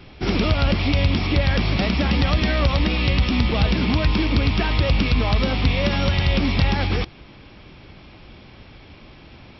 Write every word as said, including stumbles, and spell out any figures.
Looking scared, and I know you're only eighteen, but would you please stop faking all the feelings there?